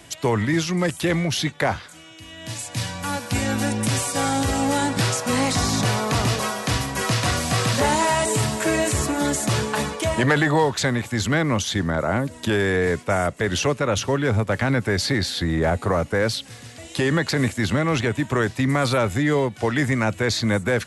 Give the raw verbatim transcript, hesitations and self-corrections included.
Στολίζουμε και μουσικά. Είμαι λίγο ξενυχτισμένος σήμερα και τα περισσότερα σχόλια θα τα κάνετε εσείς οι ακροατές, και είμαι ξενυχτισμένος γιατί προετοίμαζα δύο πολύ δυνατές συνεντεύξεις